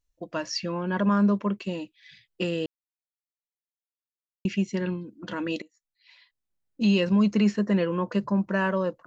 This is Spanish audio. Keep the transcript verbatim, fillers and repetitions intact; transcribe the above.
preocupación, Armando, porque eh, es difícil en Ramírez. Y es muy triste tener uno que comprar o de